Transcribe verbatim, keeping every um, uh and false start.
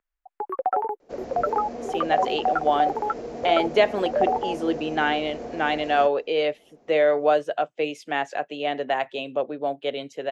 Seeing that's eight and one, and definitely could easily be nine and nine and zero if there was a face mask at the end of that game. But we won't get into